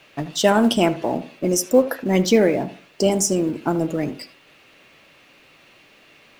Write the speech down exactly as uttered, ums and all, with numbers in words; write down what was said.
John Campbell in his book Nigeria, Dancing on the Brink.